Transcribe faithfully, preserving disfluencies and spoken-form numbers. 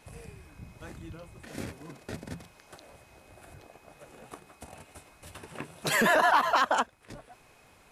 Baki nasıl bu?